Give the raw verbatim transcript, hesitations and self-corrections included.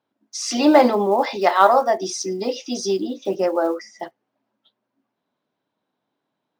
Sliman U Muḥ yeɛreḍ ad isellek Tiziri Tagawawt.